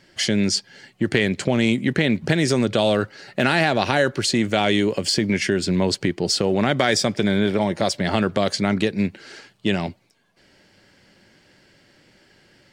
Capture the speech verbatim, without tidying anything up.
auctions, you're paying twenty, you're paying pennies on the dollar. And I have a higher perceived value of signatures than most people. So when I buy something and it only costs me a hundred bucks and I'm getting, you know,